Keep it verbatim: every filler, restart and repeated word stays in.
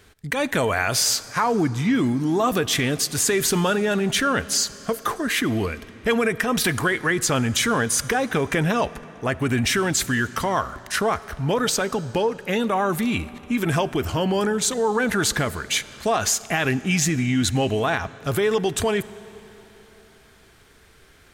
Geico asks, how would you love a chance to save some money on insurance? Of course you would. And when it comes to great rates on insurance, Geico can help. Like with insurance for your car, truck, motorcycle, boat, and R V. Even help with homeowners or renters coverage. Plus, add an easy-to-use mobile app, available twenty